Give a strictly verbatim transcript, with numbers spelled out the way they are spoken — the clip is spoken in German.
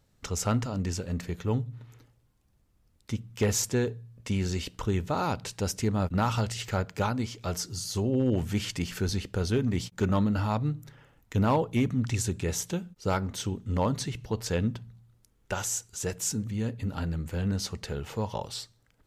Interessante an dieser Entwicklung: Die Gäste, die sich privat das Thema Nachhaltigkeit gar nicht als so wichtig für sich persönlich genommen haben, genau eben diese Gäste sagen zu neunzig Prozent, das setzen wir in einem Wellnesshotel voraus.